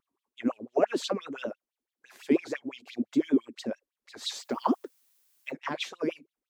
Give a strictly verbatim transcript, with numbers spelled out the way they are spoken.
you know, what are some of the, the things that we can do to, to stop and actually